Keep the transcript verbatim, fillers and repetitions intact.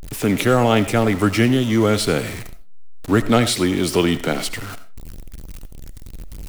in Caroline County, Virginia, U S A. Rick Nicely is the lead pastor.